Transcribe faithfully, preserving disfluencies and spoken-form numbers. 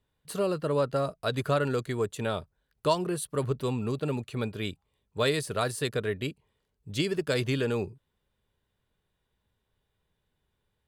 సంవత్సరాల తర్వాత అధికారంలోకి వచ్చిన కాంగ్రెస్ ప్రభుత్వం నూతన ముఖ్యమంత్రి వైఎస్ రాజశేఖరరెడ్డి జీవిత ఖైదీలను